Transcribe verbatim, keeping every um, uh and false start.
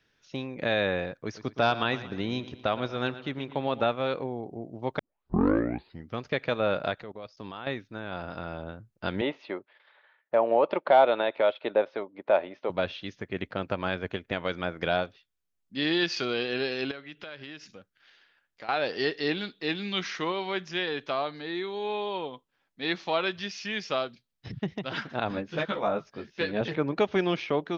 Sim, é, eu escutar mais Blink e tal, mas eu lembro que me incomodava o, o, o vocal, assim. Tanto que aquela, a que eu gosto mais, né, a, a, a Miss You, é um outro cara, né, que eu acho que ele deve ser o guitarrista ou baixista, que ele canta mais, aquele que tem a voz mais grave. Isso, ele, ele é o guitarrista. Cara, e- ele, ele no show, eu vou dizer, ele tava meio, meio fora de si, sabe? Ah, mas isso é clássico, assim. Acho que eu nunca fui num show que